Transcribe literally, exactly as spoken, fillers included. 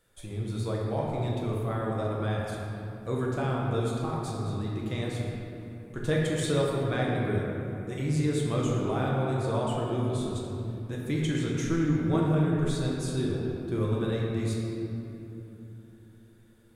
Fumes is like walking into a fire without a mask. Over time, those toxins lead to cancer. Protect yourself with MagnaGrip, the easiest, most reliable exhaust removal system that features a true one hundred percent seal to eliminate diesel.